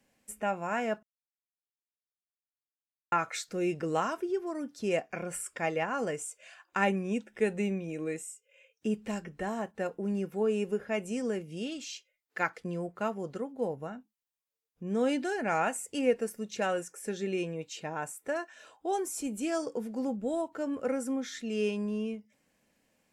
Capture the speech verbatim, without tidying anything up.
вставая, так что игла в его руке раскалялась, а нитка дымилась. И тогда-то у него и выходила вещь, как ни у кого другого. Но иной раз, и это случалось, к сожалению, часто, он сидел в глубоком размышлении,